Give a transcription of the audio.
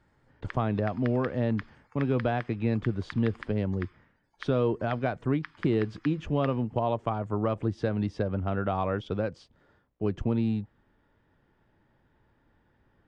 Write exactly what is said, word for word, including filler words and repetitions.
to find out more. And I want to go back again to the Smith family. So I've got three kids. Each one of them qualified for roughly seven thousand seven hundred dollars. So that's, boy, twenty